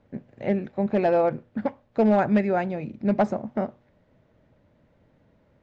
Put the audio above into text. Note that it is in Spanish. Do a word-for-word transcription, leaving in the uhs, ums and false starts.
el congelador como medio año y no pasó.